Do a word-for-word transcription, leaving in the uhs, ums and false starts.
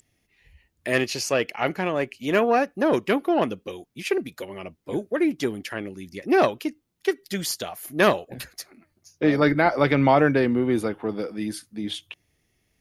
And it's just like, I'm kind of like, you know what? No, don't go on the boat. You shouldn't be going on a boat. What are you doing trying to leave the... No, get, get do stuff. No. Hey, like not like in modern day movies, like where the, these these